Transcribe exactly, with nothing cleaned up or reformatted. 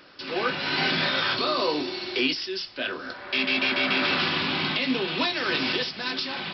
Sport, Bo aces Federer. And the winner in this matchup